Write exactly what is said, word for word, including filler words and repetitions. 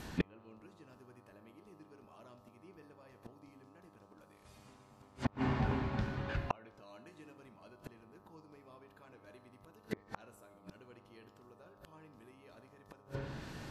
நிகழ்வு ஒன்று ஜனாதிபதி தலைமையில் எதிர்வரும் ஆறாம் தேதி வெள்ளவாய பகுதியிலும் நடைபெறவுள்ளது. அடுத்த ஆண்டு ஜனவரி மாதத்திலிருந்து கோதுமை மாவிற்கான வரி விதிப்பதற்கு அரசாங்கம் நடவடிக்கை எடுத்துள்ளதால் பாலின் விலையை அதிகரிப்பது